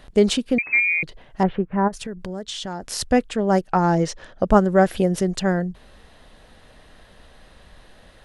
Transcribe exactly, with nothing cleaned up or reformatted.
Then she continued, as she cast her bloodshot, spectre-like eyes upon the ruffians in turn.